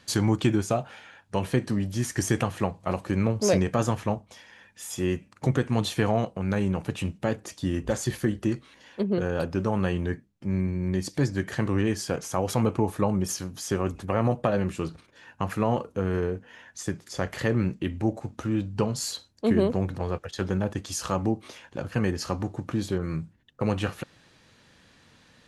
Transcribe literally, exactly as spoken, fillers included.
se moquer de ça, dans le fait où ils disent que c'est un flan, alors que non, ce Ouais. n'est pas un flan. C'est complètement différent. On a une, en fait une pâte qui est assez feuilletée. Mhm. Euh, dedans, on a une, une espèce de crème brûlée. Ça, ça ressemble un peu au flan, mais c'est c'est vraiment pas la même chose. Un flan, euh, c'est, sa crème est beaucoup plus dense que Mhm. donc dans un pâtissier de natte et qui sera beau. La crème, elle sera beaucoup plus, euh, comment dire,